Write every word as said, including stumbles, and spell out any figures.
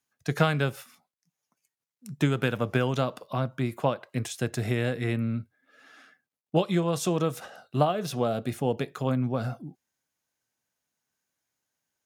To kind of do a bit of a build-up, I'd be quite interested to hear in what your sort of lives were before Bitcoin were.